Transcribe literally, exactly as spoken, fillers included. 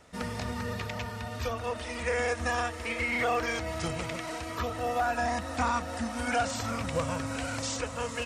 途切れない夜と壊れたグラスは